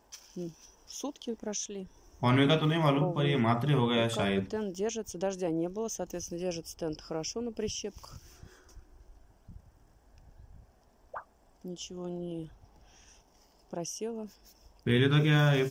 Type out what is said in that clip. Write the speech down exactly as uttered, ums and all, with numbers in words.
Сутки прошли. Пौने का तो नहीं मालूम, पर ये मात्रे हो गया शायद. Тент держится, дождя не было, соответственно, держится тент хорошо на прищепках. Ничего не просело. पहले तो क्या